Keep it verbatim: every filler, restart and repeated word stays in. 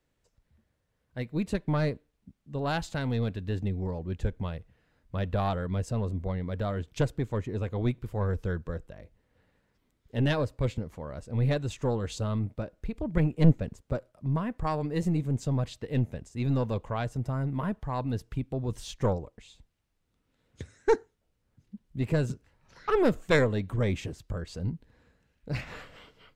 Like, we took my, the last time we went to Disney World, we took my, my daughter, my son wasn't born yet, my daughter was just before, she it was like a week before her third birthday. And that was pushing it for us. And we had the stroller some, but people bring infants. But my problem isn't even so much the infants, even though they'll cry sometimes. My problem is people with strollers. Because I'm a fairly gracious person.